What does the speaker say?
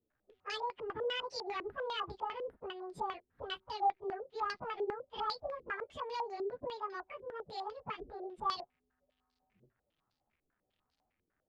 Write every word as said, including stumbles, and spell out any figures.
అని మహమ్మారికి వ్యాప్తంగా అధికారం స్పందించారు. నష్టవేత్తలు, వ్యాపారులు, రైతుల సమక్షంలో ఎండిపోయిన మొక్కజొన్న తీగలు పరిశీలించారు.